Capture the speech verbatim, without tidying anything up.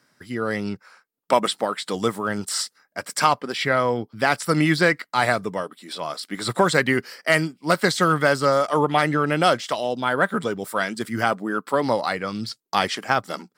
hearing Bubba Sparks' Deliverance at the top of the show. That's the music. I have the barbecue sauce because of course I do. And let this serve as a, a reminder and a nudge to all my record label friends. If you have weird promo items, I should have them.